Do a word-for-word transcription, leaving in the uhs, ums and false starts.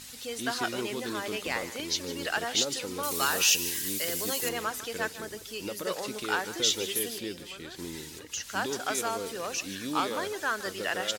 bir kez daha önemli hale geldi. Şimdi bir araştırma var. Buna göre maske takmadaki yüzde onluk artış virüsün üç kat azaltıyor. Almanya'dan da bir araştırma